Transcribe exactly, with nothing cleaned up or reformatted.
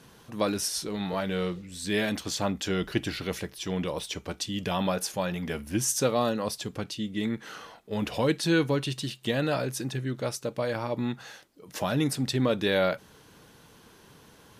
weil es um eine sehr interessante kritische Reflexion der Osteopathie, damals vor allen Dingen der viszeralen Osteopathie ging. Und heute wollte ich dich gerne als Interviewgast dabei haben, vor allen Dingen zum Thema der